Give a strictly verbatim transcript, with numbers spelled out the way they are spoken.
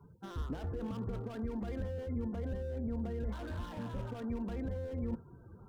Nasema mtoto wa nyumba ile, nyumba ile, nyumba ile, mtoto wa nyumba ile, nyumba